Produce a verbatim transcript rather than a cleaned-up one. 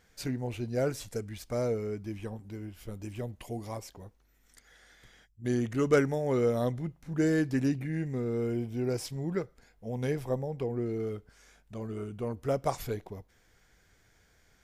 absolument génial si t'abuses pas euh, des viandes, de- enfin, des viandes trop grasses, quoi. Mais globalement, euh, un bout de poulet, des légumes, euh, de la semoule, on est vraiment dans le, dans le, dans le plat parfait, quoi.